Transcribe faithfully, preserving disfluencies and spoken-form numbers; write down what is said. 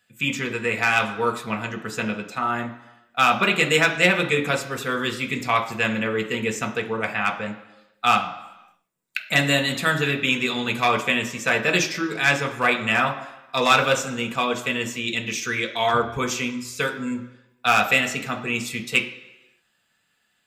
feature that they have works one hundred percent of the time. Uh, but again, they have they have a good customer service. You can talk to them and everything if something were to happen. Um, and then in terms of it being the only college fantasy site, that is true as of right now. A lot of us in the college fantasy industry are pushing certain uh, fantasy companies to take